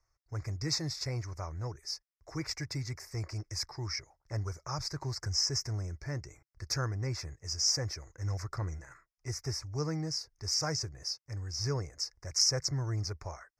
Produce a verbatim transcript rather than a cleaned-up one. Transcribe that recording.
When conditions change without notice, quick strategic thinking is crucial, and with obstacles consistently impending, determination is essential in overcoming them. It's this willingness, decisiveness, and resilience that sets Marines apart.